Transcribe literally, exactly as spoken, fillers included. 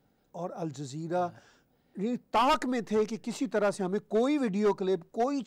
और अल जजीरा ये ताक में थे कि किसी तरह से हमें कोई वीडियो क्लिप, कोई